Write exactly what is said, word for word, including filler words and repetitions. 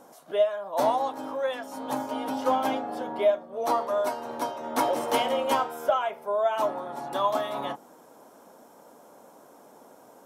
Spent all of Christmas Eve trying to get warmer, while standing outside for hours knowing